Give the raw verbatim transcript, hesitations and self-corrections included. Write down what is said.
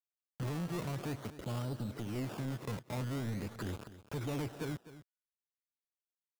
Ranger offers supplies and solutions from other industries. Together,